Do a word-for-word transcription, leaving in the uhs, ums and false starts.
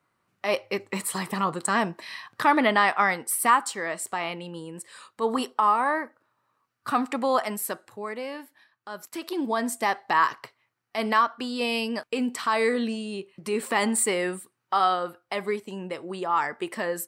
I, it, it's like that all the time. Carmen and I aren't satirists by any means, but we are comfortable and supportive of taking one step back and not being entirely defensive of everything that we are, because